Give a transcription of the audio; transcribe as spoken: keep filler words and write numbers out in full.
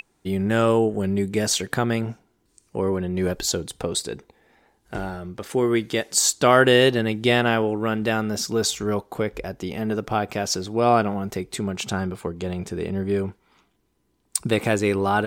you know when new guests are coming or when a new episode's posted. Um, before we get started, and again, I will run down this list real quick at the end of the podcast as well. I don't want to take too much time before getting to the interview. Vic has a lot